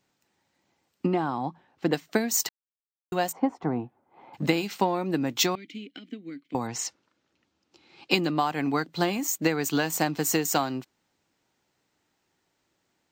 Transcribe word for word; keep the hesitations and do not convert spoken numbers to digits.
Now, for the first time in U S history, they form the majority of the workforce. In the modern workplace, there is less emphasis on